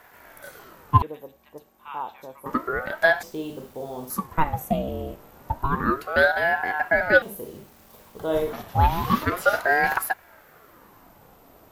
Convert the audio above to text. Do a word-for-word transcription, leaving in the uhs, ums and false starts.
bit of a departure from see the born supremacy, honor, supremacy. Although